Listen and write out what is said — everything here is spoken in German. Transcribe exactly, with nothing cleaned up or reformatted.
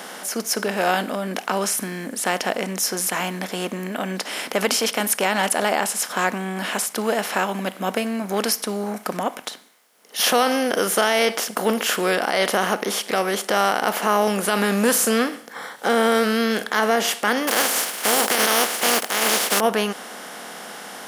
zuzugehören und Außenseiterin zu sein reden. Und da würde ich dich ganz gerne als allererstes fragen, hast du Erfahrungen mit Mobbing? Wurdest du gemobbt? Schon seit Grundschulalter habe ich, glaube ich, da Erfahrungen sammeln müssen. Ähm, aber spannend ist, wo genau fängt eigentlich Mobbing